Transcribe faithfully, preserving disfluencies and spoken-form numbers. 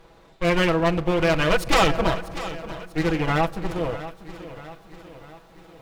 And they're going to run the ball down there. Let's go, come on. We've got to get after the ball.